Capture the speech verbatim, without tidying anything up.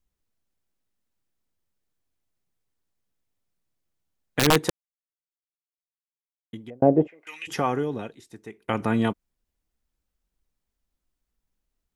Evet. Genelde çünkü onu çağırıyorlar, işte, tekrardan yap